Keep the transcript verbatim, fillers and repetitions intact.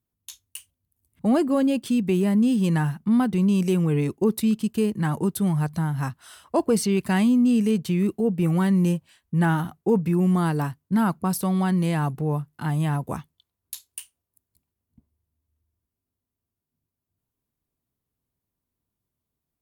O nweghị onye ka ibe ya n'ihi na mmadụ niile nwere otu ikike na otu nhatanha. O kwesịrị ka anyị niile jiri obi nwanne na obi umeala na-akpaso nwanne abụọ anyị agwa.